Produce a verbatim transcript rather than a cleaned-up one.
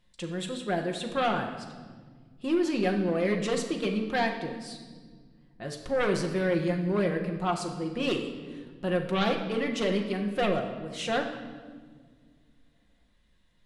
Demers was rather surprised. He was a young lawyer just beginning practice. As poor as a very young lawyer can possibly be, but a bright, energetic young fellow with sharp